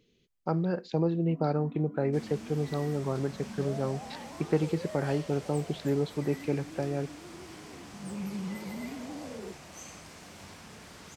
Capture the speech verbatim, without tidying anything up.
अब मैं समझ भी नहीं पा रहा हूँ कि मैं प्राइवेट सेक्टर में जाऊँ या गवर्नमेंट सेक्टर में जाऊँ। एक तरीके से पढ़ाई करता हूँ तो सिलेबस को देख के लगता है यार